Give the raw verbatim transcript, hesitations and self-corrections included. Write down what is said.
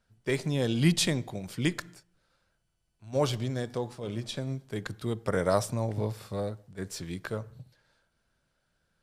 Техният личен конфликт може би не е толкова личен, тъй като е прераснал в, дето се вика,